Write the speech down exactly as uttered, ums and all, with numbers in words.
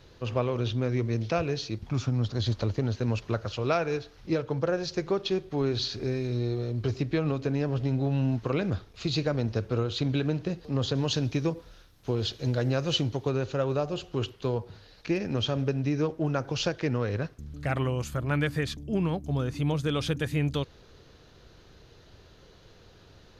Los valores medioambientales, incluso en nuestras instalaciones tenemos placas solares, y al comprar este coche pues eh, en principio no teníamos ningún problema físicamente, pero simplemente nos hemos sentido pues engañados y un poco defraudados, puesto que nos han vendido una cosa que no era. Carlos Fernández es uno, como decimos, de los setecientos